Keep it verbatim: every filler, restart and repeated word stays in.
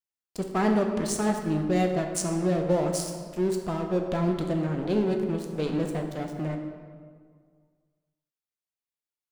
To find out precisely where that somewhere was, Drew scouted down to the landing which Miss Bayliss had just met.